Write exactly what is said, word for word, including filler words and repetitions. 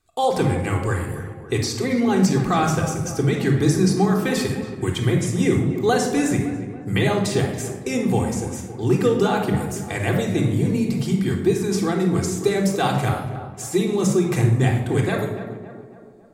Ultimate no-brainer. It streamlines your processes to make your business more efficient, which makes you less busy. Mail checks, invoices, legal documents, and everything you need to keep your business running with Stamps dot com. Seamlessly connect with everyone.